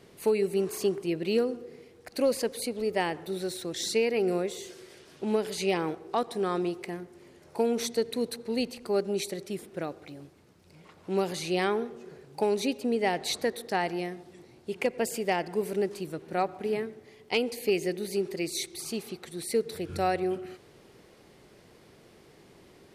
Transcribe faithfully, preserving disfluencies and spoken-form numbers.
Foi o vinte e cinco de abril que trouxe a possibilidade dos Açores serem hoje uma região autonómica com um estatuto político-administrativo próprio. Uma região com legitimidade estatutária e capacidade governativa própria em defesa dos interesses específicos do seu território